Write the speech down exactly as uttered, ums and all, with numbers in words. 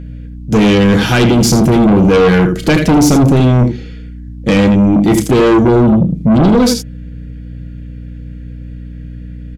they're hiding something or they're protecting something, and if they're role minimalist,